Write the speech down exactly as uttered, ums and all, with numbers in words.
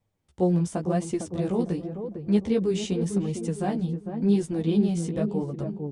В полном согласии с природой, не требующей ни самоистязаний, ни изнурения себя голодом.